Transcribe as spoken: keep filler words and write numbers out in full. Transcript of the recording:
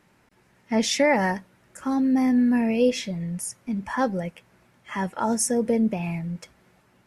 Ashura commemorations in public have also been banned.